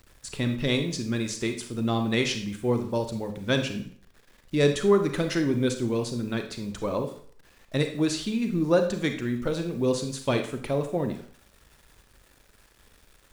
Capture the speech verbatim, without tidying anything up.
his campaigns in many states for the nomination before the Baltimore Convention. He had toured the country with Mister Wilson in nineteen twelve, and it was he who led to victory President Wilson's fight for California.